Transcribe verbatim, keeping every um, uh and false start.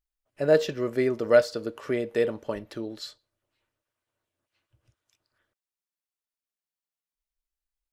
And that should reveal the rest of the Create Datum Point tools.